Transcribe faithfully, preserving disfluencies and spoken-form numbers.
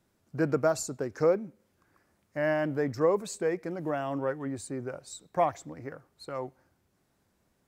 did the best that they could, and they drove a stake in the ground right where you see this, approximately here. So